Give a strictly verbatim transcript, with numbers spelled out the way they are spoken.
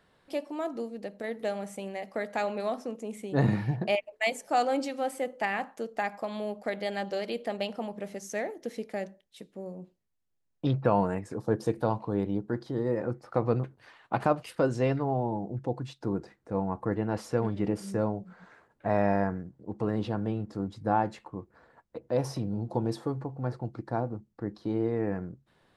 Fiquei com uma dúvida, perdão, assim, né? Cortar o meu assunto em si. É, na escola onde você tá, tu tá como coordenador e também como professor? Tu fica, tipo. Então, né, eu falei pra você que tá uma correria, porque eu tô acabando, acabo te fazendo um pouco de tudo. Então, a coordenação, a direção, Hum. é, o planejamento didático. É é assim, no começo foi um pouco mais complicado, porque